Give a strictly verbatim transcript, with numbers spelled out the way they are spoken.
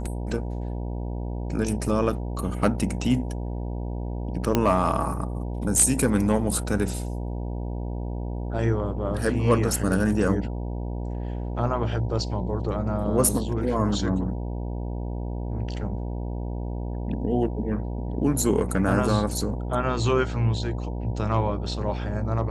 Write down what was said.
ده تلاقي يطلع لك حد جديد يطلع مزيكا من نوع مختلف. ايوه بقى بحب برضه في اسمع حاجات الاغاني دي قوي. كتير. انا بحب اسمع برضو، انا واسمع ذوقي في طبعا. الموسيقى. مم، كم قول قول قول ذوقك، انا انا عايز ز... اعرف ذوقك. انا ذوقي في الموسيقى متنوع بصراحة، يعني انا